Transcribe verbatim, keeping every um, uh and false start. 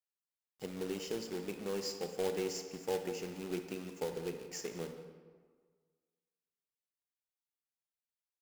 And Malaysians will make noise for four days before patiently waiting for the next statement.